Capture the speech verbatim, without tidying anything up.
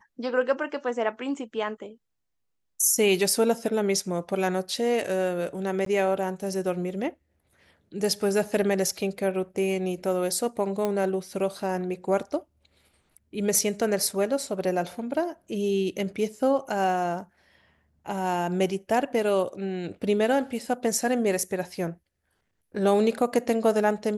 Yo creo que porque pues era principiante. Sí, yo suelo hacer lo mismo. Por la noche, eh, una media hora antes de dormirme, después de hacerme el skincare routine y todo eso, pongo una luz roja en mi cuarto y me siento en el suelo sobre la alfombra y empiezo a, a meditar, pero mm, primero empiezo a pensar en mi respiración. Lo único que tengo delante